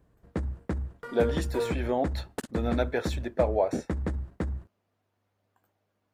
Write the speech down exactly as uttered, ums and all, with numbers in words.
La liste suivante donne un aperçu des paroisses.